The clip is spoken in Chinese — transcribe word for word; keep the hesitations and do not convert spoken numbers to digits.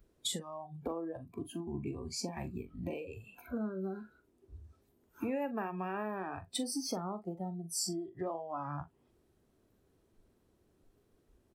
中都忍不住流下眼泪。饿了，因为妈妈就是想要给他们吃肉啊。